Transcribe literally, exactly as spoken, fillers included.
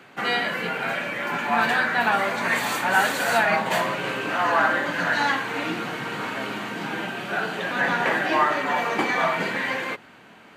A las ocho, a las ocho y cuarenta.